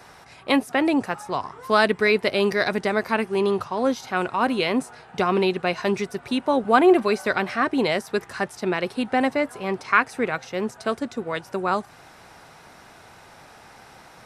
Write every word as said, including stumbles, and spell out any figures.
And spending cuts law. Flood braved the anger of a Democratic-leaning college town audience, dominated by hundreds of people wanting to voice their unhappiness with cuts to Medicaid benefits and tax reductions tilted towards the wealthy.